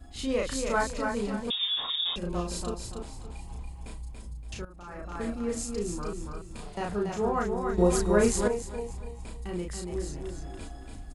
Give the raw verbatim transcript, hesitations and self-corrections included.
She extracted the information about by a previous steamer that her drawing room was graceful and exquisite.